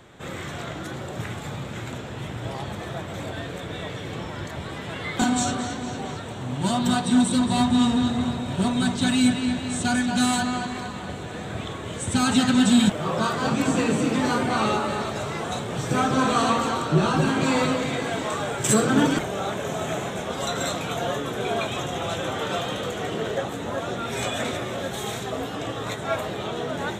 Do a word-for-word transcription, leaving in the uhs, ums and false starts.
मोहम्मद यूसुफ बाबू, मोहम्मद शरीफ सरंदार, साजिद मजीद अभी से सीखना का स्टार्ट होगा। याद रखें